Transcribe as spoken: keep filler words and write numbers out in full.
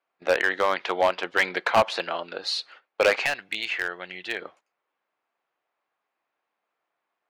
that you're going to want to bring the cops in on this, but I can't be here when you do.